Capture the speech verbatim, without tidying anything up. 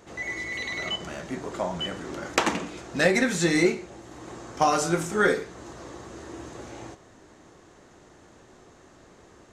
Oh man, people call me everywhere. Negative z, positive three.